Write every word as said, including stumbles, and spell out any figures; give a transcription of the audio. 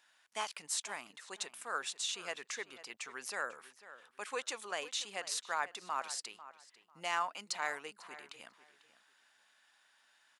That constraint, which at first she had attributed to reserve, but which of late she had ascribed to modesty, now entirely quitted him.